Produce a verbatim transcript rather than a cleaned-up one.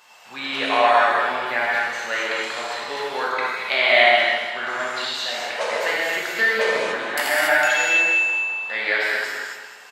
We are going down to this lake called Table Fork, and we're going to sing. It's like six thirty in the morning right now, actually. There you go, six